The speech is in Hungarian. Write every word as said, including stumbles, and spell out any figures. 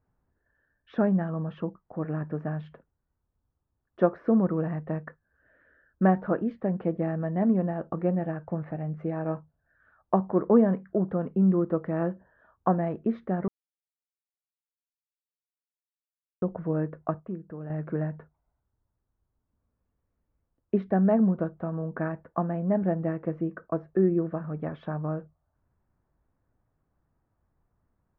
Sajnálom a sok korlátozást. Csak szomorú lehetek, mert ha Isten kegyelme nem jön el a generál konferenciára, akkor olyan úton indultok el, amely Isten sok volt a tiltó lelkület. Isten megmutatta a munkát, amely nem rendelkezik az ő jóváhagyásával.